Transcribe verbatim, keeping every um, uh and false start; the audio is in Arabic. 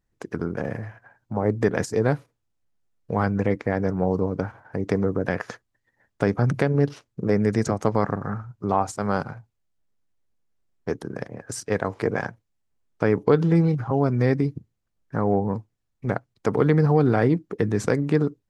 ال- معد الأسئلة، وهنراجع يعني الموضوع ده هيتم بلاغ. طيب هنكمل، لأن دي تعتبر العاصمة في الأسئلة وكده يعني. طيب قول لي مين هو النادي، أو لا، طب قول لي مين هو اللعيب اللي سجل